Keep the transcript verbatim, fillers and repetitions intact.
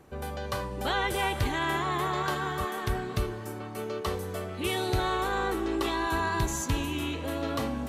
Bagaikan hilangnya si embun,